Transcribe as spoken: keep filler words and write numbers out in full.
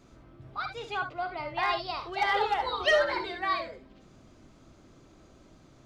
What is your problem? We are here. We are here. Build the right.